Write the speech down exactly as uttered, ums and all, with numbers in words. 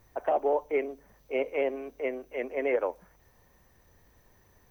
a cabo en, en, en, en enero.